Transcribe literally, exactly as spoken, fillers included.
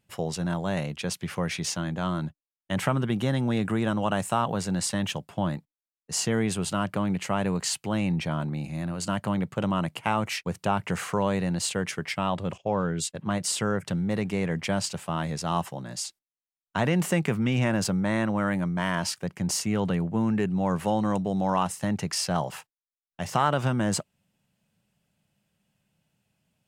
Falls in L A just before she signed on. And from the beginning, we agreed on what I thought was an essential point. The series was not going to try to explain John Meehan. It was not going to put him on a couch with Doctor Freud in a search for childhood horrors that might serve to mitigate or justify his awfulness. I didn't think of Meehan as a man wearing a mask that concealed a wounded, more vulnerable, more authentic self. I thought of him as